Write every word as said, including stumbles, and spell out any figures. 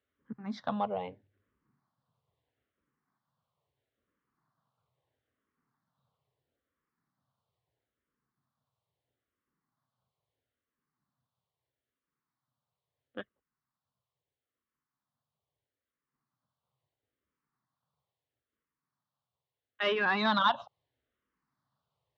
ماشي كام مرة يعني؟ ايوه ايوه انا عارفة.